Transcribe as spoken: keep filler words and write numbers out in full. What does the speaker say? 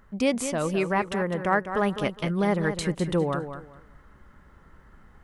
Did so, he wrapped her in a dark blanket and led her to the door.